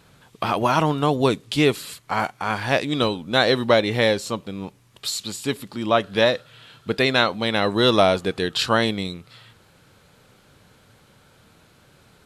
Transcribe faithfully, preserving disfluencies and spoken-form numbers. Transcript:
I, well, I don't know what gift I, I had. You know, not everybody has something specifically like that, but they not may not realize that they're training